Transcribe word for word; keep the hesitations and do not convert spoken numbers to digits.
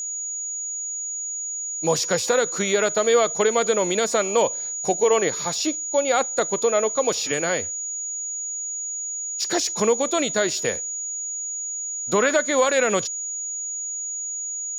もしかしたら悔い改めはこれまでの皆さんの心に端っこにあったことなのかもしれない。しかしこのことに対してどれだけ我らの